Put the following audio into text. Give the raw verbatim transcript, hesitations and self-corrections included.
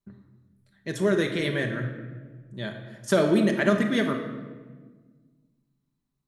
It's where they came in, right? Yeah. So we, I don't think we ever